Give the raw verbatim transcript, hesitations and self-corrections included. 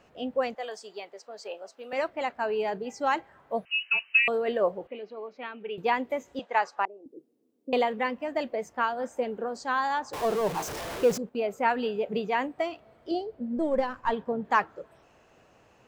en cuenta los siguientes consejos. Primero, que la cavidad visual ocupe todo el ojo, que los ojos sean brillantes y transparentes, que las branquias del pescado estén rosadas o rojas, que su piel sea brillante y dura al contacto.